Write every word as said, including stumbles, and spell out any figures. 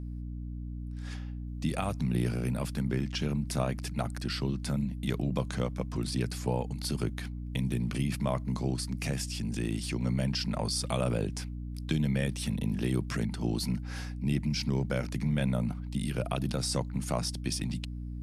Die Atemlehrerin auf dem Bildschirm zeigt nackte Schultern, ihr Oberkörper pulsiert vor und zurück. In den briefmarkengroßen Kästchen sehe ich junge Menschen aus aller Welt. Dünne Mädchen in Leoprint-Hosen, neben schnurrbärtigen Männern, die ihre Adidas-Socken fast bis in die